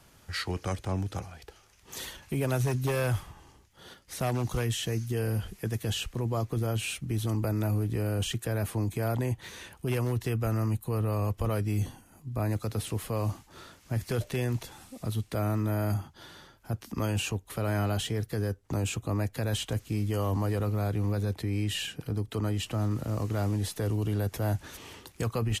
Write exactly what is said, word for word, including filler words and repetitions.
sótartalmú talajt. Igen, ez egy számunkra is egy érdekes próbálkozás, bízom benne, hogy sikerrel fogunk járni. Ugye múlt évben, amikor a parajdi bányakatasztrófa megtörtént, azután hát nagyon sok felajánlás érkezett, nagyon sokan megkerestek, így a Magyar Agrárium vezetői is, dr. Nagy István agrárminiszter úr, illetve Jakab